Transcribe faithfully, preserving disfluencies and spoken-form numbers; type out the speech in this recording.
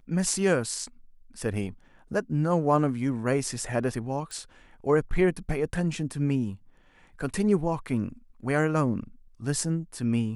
"Messieurs," said he, "let no one of you raise his head as he walks, or appear to pay attention to me. Continue walking. We are alone. Listen to me